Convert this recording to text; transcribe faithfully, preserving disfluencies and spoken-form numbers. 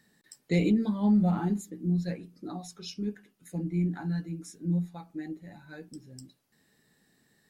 Der Innenraum war einst mit Mosaiken ausgeschmückt, von denen allerdings nur Fragmente erhalten sind.